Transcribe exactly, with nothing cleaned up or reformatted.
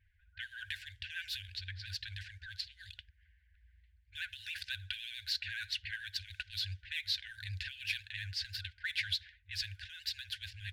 There are different time zones that exist in different parts of the world. My belief that dogs, cats, parrots, octopuses, and pigs are intelligent and sensitive creatures is in consonance with my